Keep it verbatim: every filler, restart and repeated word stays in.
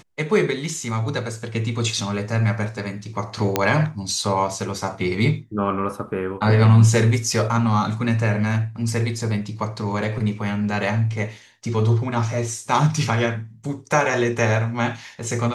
E poi è bellissima Budapest perché tipo ci sono le terme aperte ventiquattro ore, non so se lo sapevi. No, non lo sapevo. Avevano un servizio, hanno alcune terme, un servizio ventiquattro ore, quindi puoi andare anche tipo dopo una festa, ti vai a buttare alle terme e secondo